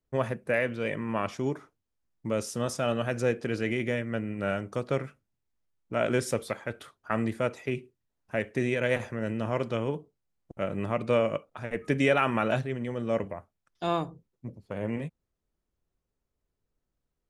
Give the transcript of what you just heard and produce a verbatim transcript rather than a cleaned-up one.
واحد تعب زي امام عاشور، بس مثلا واحد زي تريزيجيه جاي من آه، قطر، لا لسه بصحته. حمدي فتحي هيبتدي يريح من النهارده اهو. آه، النهارده هيبتدي يلعب مع الاهلي من يوم الاربعاء. اه. انت فاهمني؟